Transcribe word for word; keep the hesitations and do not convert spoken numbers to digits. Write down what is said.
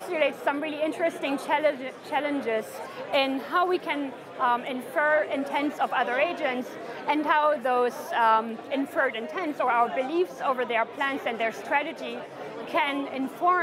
Relates some really interesting challenges in how we can um, infer intents of other agents and how those um, inferred intents or our beliefs over their plans and their strategy can inform